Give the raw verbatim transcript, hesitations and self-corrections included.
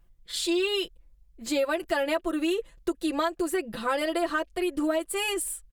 शी! जेवण करण्यापूर्वी तू किमान तुझे घाणेरडे हात तरी धुवायचेस.